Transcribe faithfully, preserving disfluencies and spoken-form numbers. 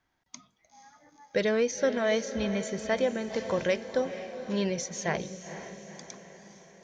Pero eso no es ni necesariamente correcto ni necesario.